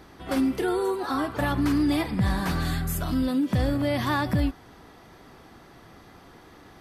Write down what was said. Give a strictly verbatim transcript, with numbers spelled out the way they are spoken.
Bình trung oi pram nè nà, xóm lưng tơ về hà khơi.